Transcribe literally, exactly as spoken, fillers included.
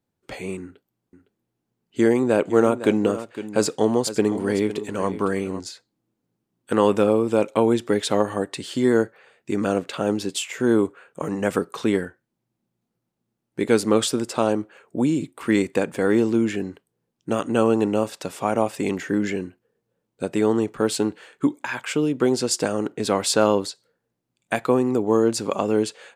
pain. Hearing that we're not good enough has almost been engraved in our brains. And although that always breaks our heart to hear, the amount of times it's true are never clear. Because most of the time, we create that very illusion, not knowing enough to fight off the intrusion, that the only person who actually brings us down is ourselves, echoing the words of others